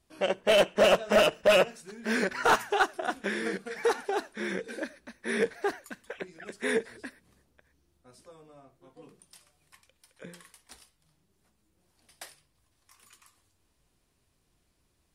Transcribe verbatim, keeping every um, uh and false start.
Оставил на попробуй.